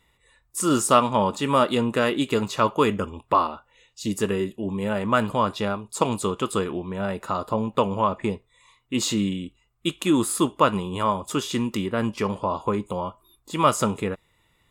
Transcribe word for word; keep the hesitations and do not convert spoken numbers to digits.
智商吼现在应该已经超过两百，是一个有名的漫画家，创作足侪有名的卡通动画片。伊是一九四八年吼出生伫咱中华花坛，即马算起来